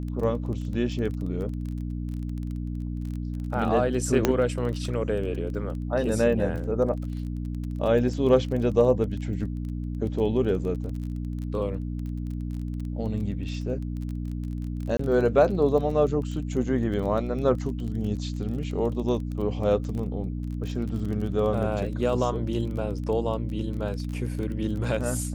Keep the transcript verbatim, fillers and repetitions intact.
Kur'an kursu diye şey yapılıyor. Ha, ailesi çocuk... uğraşmamak için oraya veriyor değil mi? Aynen Kesin aynen. Yani. Zaten ailesi uğraşmayınca daha da bir çocuk kötü olur ya zaten. Doğru. Onun gibi işte. Yani böyle ben de o zamanlar çok süt çocuğu gibiyim. Annemler çok düzgün yetiştirmiş. Orada da böyle hayatımın o aşırı düzgünlüğü devam ha, edecek. Yalan kısmı. Bilmez, dolan bilmez, küfür bilmez.